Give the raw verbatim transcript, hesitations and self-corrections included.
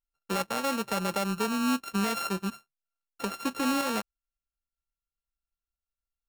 La parole est à Madame Dominique Nasseri pour soutenir la